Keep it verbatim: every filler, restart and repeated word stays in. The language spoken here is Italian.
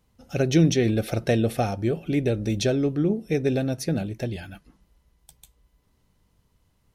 Raggiunge il fratello Fabio, leader dei gialloblu e della nazionale italiana.